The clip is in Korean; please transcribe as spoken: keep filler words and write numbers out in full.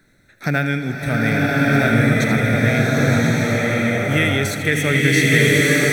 하나는 우편에 하나는 좌편에 있더라. 이에 예수께서 이르시되